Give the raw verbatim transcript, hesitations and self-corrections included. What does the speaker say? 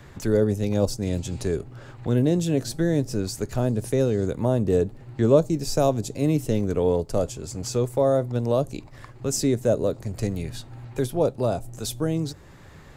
through everything else in the engine too. When an engine experiences the kind of failure that mine did, you're lucky to salvage anything that oil touches, and so far I've been lucky. Let's see if that luck continues. There's what left? The springs,